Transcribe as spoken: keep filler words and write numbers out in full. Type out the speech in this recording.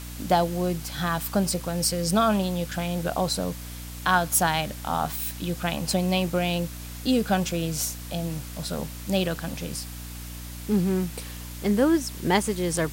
that would have consequences not only in Ukraine but also outside of Ukraine, so in neighboring E U countries and also NATO countries. Mm-hmm. And those messages are